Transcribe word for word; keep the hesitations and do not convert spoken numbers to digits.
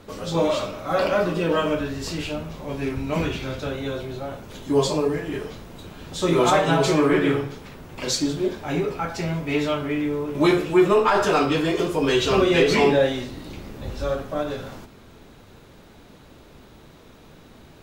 Well, I, I had to get around with the decision or the knowledge that he has resigned. He was on the radio. So you are acting on the radio? Excuse me? Are you acting based on radio? We've, we've not acted, I'm giving information so based on... That he's, he's out of the party now.